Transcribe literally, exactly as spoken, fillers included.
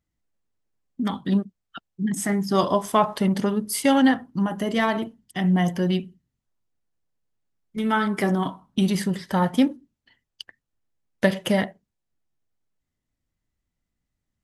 No, in- nel senso ho fatto introduzione, materiali e metodi. Mi mancano i risultati perché